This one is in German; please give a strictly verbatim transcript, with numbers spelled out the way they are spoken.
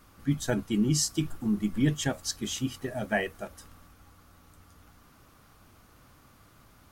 Byzantinistik um die Wirtschaftsgeschichte erweitert.